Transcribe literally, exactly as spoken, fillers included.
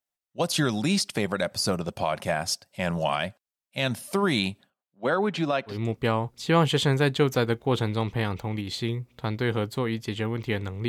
What's your least favorite episode of the podcast and why? And three, where would you like to... 目标，希望学生在就载的过程中培养同理心、团队合作与解决问题的能力。